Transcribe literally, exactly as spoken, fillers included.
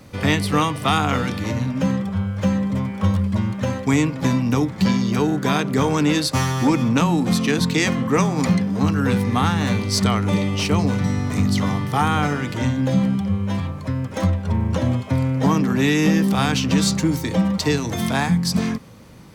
Pants are on fire again. When Pinocchio got going, his wooden nose just kept growing. Wonder if mine started showing. Pants are on fire again. Wonder if I should just truth it, tell the facts.